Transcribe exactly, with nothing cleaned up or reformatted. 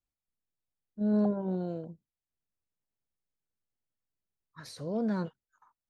うーん。あ、そうなん